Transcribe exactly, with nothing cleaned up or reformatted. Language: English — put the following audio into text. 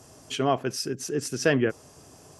them off. It's it's it's the same. You